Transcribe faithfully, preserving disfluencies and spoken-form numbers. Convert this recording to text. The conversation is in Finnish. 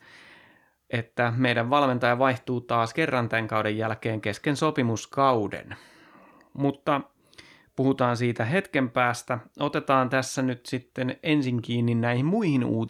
että meidän valmentaja vaihtuu taas kerran tämän kauden jälkeen kesken sopimuskauden. Mutta puhutaan siitä hetken päästä. Otetaan tässä nyt sitten ensin kiinni näihin muihin